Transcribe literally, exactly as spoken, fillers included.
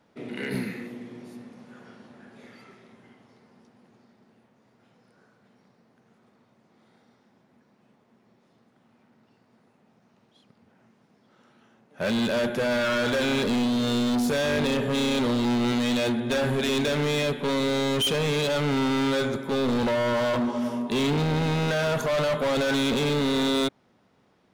هل أتى على الإنسان حين من الدهر لم يكن شيئا مذكورا إنا خلقنا الإنسان